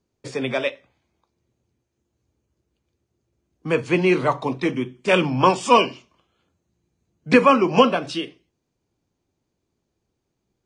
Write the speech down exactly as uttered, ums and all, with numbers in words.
Sénégalais. Mais venir raconter de tels mensonges devant le monde entier.